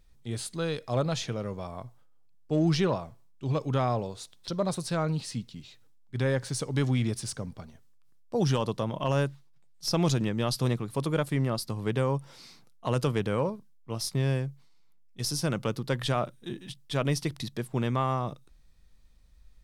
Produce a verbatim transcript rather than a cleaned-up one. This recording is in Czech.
jestli Alena Schillerová použila tuhle událost třeba na sociálních sítích, kde jaksi se objevují věci z kampaně. Použila to tam, ale samozřejmě měla z toho několik fotografií, měla z toho video, ale to video vlastně, jestli se nepletu, tak žádný z těch příspěvků nemá